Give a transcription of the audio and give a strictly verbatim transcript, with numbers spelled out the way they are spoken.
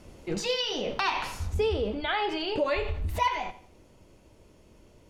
G X C ninety point seven.